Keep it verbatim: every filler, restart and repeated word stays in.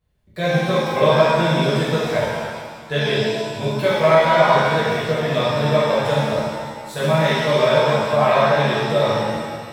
ଏକାଧିକ ଖଳବାଦ୍ୟ ନିୟୋଜିତ ଥାଏ, ତେବେ ମୁଖ୍ୟ କଳାକାର ଆଉଥରେ ଗୀତଟି ନ ଧରିବା ପର୍ଯ୍ୟନ୍ତ ସେମାନେ ଏକ ଲୟବଦ୍ଧ ଆଳାପରେ ଲିପ୍ତ ରହନ୍ତି।